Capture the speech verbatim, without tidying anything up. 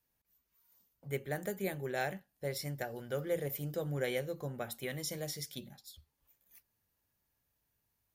De planta triangular, presenta un doble recinto amurallado con bastiones en las esquinas.